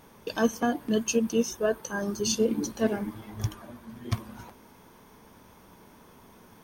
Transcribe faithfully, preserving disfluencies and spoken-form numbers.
Arthur na Judith batangije igitaramo.